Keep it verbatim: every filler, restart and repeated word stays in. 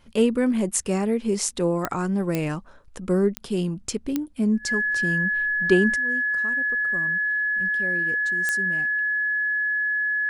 Abram had scattered his store on the rail. The bird came tipping and tilting, daintily caught up a crumb, and carried it to the sumac.